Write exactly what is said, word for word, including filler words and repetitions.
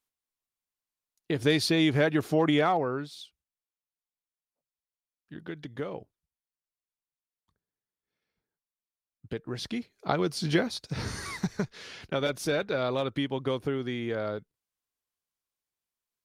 If they say you've had your forty hours, you're good to go. Bit risky, I would suggest. Now, that said, uh, a lot of people go through the uh,